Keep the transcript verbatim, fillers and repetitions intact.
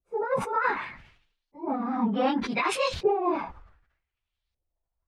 すまんすまん。なあ、元気出してきて。